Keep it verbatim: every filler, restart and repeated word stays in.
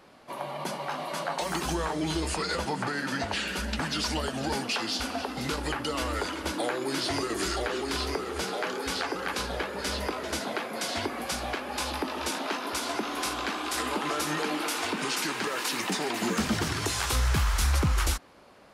Underground will live forever, baby. We just like roaches, never die, always live, always live, always live, always live, always live. And on that note, let's get back to the program.